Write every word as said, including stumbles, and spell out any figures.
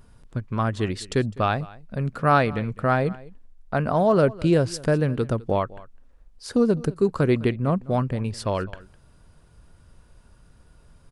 But Marjorie stood by and cried and cried, and all her tears fell into the pot, so that the cookery did not want any salt.